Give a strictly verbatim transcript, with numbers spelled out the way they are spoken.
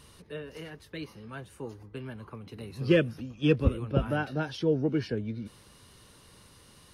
Uh, it had space in it. Mine's full. We've been meant to come in today. So yeah, yeah, but but that that's your rubbish though. You.